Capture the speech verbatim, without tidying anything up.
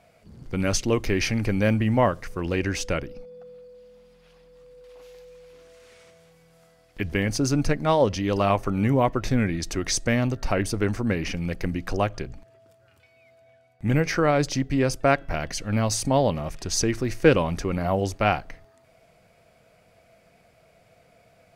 The nest location can then be marked for later study. Advances in technology allow for new opportunities to expand the types of information that can be collected. Miniaturized G P S backpacks are now small enough to safely fit onto an owl's back.